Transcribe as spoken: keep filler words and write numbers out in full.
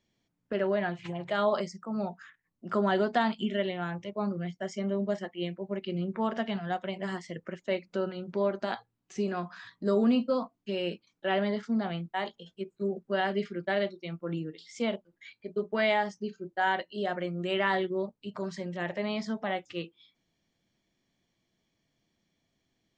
Pero bueno, al fin y al cabo, eso es como, como algo tan irrelevante cuando uno está haciendo un pasatiempo, porque no importa que no lo aprendas a hacer perfecto, no importa, sino lo único que realmente es fundamental es que tú puedas disfrutar de tu tiempo libre, ¿cierto? Que tú puedas disfrutar y aprender algo y concentrarte en eso para que